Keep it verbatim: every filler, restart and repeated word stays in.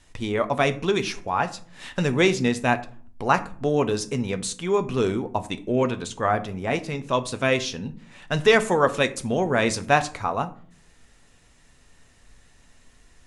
appear of a bluish white, and the reason is that black borders in the obscure blue of the order described in the eighteenth observation, and therefore reflects more rays of that colour,